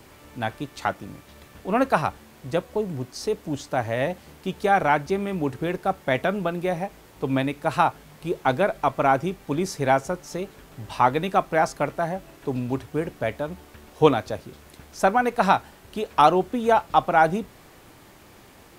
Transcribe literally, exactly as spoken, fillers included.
ना कि छाती में। उन्होंने कहा, जब कोई मुझसे पूछता है कि क्या राज्य में मुठभेड़ का पैटर्न बन गया है, तो मैंने कहा कि अगर अपराधी पुलिस हिरासत से भागने का प्रयास करता है तो मुठभेड़ पैटर्न होना चाहिए। शर्मा ने कहा कि आरोपी या अपराधी